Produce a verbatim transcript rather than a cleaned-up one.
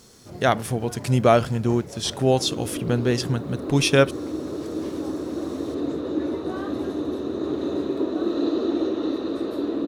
Ja, bijvoorbeeld de kniebuigingen doet, de squats of je bent bezig met, met push-ups.